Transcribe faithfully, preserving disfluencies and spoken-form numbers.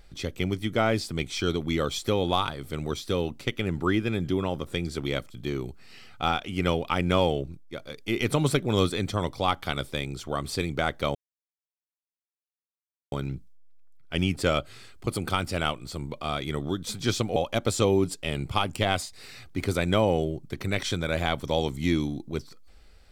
check in with you guys to make sure that we are still alive and we're still kicking and breathing and doing all the things that we have to do. Uh, you know, I know it's almost like one of those internal clock kind of things where I'm sitting back going, I need to put some content out and some, uh, you know, just some all episodes and podcasts, because I know the connection that I have with all of you with